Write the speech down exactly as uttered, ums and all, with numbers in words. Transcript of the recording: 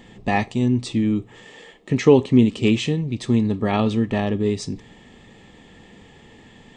backend to control communication between the browser, database, and